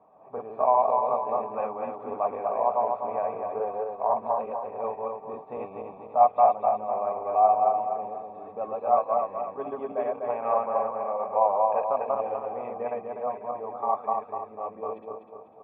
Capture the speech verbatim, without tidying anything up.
But it's also something that we feel like as offense, we got to get good arm state to help this team stop having, you know, like rely on defense, develop outside, really get back to playing our ball. That's something that we ain't done it, you know, build confidence, you know, build